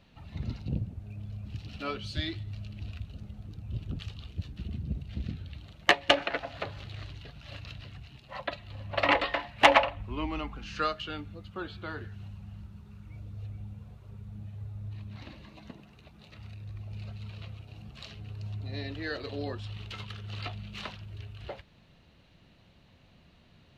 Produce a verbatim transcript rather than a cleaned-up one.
Another seat. Aluminum construction, looks pretty sturdy. And here are the oars.